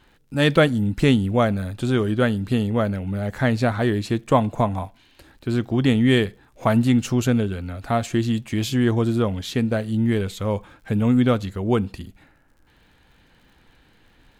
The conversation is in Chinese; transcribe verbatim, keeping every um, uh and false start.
那一段影片以外呢，就是有一段影片以外呢，我们来看一下还有一些状况哈，就是古典乐环境出身的人呢，他学习爵士乐或是这种现代音乐的时候，很容易遇到几个问题。